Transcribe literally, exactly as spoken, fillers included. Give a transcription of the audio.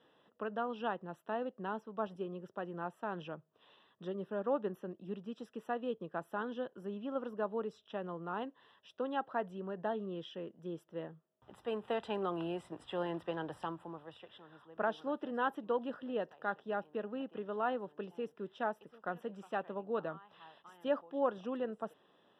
продолжать настаивать на освобождении господина Ассанжа. Дженнифер Робинсон, юридический советник Ассанжа, заявила в разговоре с Channel nine, что необходимы дальнейшие действия. Прошло тринадцать долгих лет, как я впервые привела его в полицейский участок в конце две тысячи десятого года. С тех пор Джулиан